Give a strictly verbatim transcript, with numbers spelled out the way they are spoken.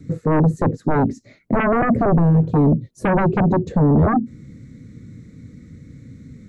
for four to six weeks and then come back in so we can determine